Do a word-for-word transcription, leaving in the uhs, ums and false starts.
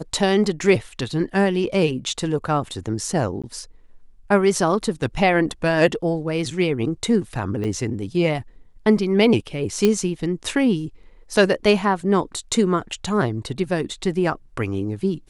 turned adrift at an early age to look after themselves, a result of the parent bird always rearing two families in the year, and in many cases even three, so that they have not too much time to devote to the upbringing of each.